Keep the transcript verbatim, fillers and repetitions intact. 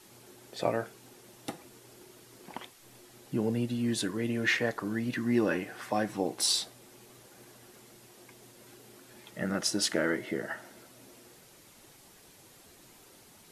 Solder. You will need to use a Radio Shack reed relay, five volts. And that's this guy right here.